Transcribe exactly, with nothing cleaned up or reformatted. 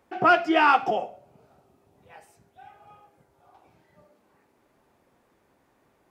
Pati yako.